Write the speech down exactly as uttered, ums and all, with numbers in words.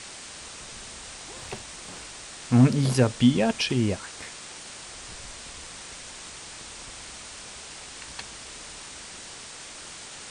On ich zabija, czy jak?